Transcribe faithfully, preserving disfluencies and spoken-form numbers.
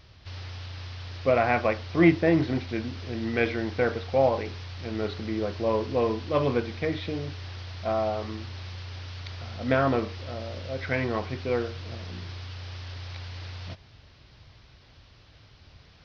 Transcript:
but I have like three things I'm interested in measuring therapist quality, and those could be like low, low level of education, um, amount of uh, training on a particular um,